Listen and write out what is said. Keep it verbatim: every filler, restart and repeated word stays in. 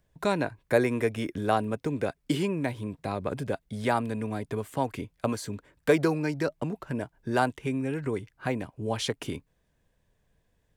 ꯑꯍꯣꯀꯥꯅ ꯀꯂꯤꯡꯒꯒꯤ ꯂꯥꯟ ꯃꯇꯨꯡꯗ ꯏꯍꯤꯡ ꯅꯥꯍꯤꯡ ꯇꯥꯕ ꯑꯗꯨꯗ ꯌꯥꯝꯅ ꯅꯨꯡꯉꯥꯏꯇꯕ ꯐꯥꯎꯈꯤ ꯑꯃꯁꯨꯡ ꯀꯩꯗꯧꯉꯩꯗ ꯑꯃꯨꯛ ꯍꯟꯅ ꯂꯥꯟꯊꯦꯡꯅꯔꯔꯣꯏ ꯍꯥꯏꯅ ꯋꯥꯁꯛꯈꯤ꯫